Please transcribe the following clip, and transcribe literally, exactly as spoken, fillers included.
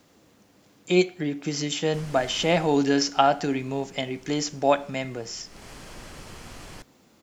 eight requisitioned by shareholders are to remove and replace board members